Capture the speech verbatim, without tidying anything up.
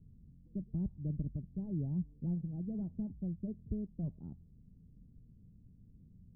Cepat dan terpercaya, langsung aja WhatsApp ke Sekte Top Up.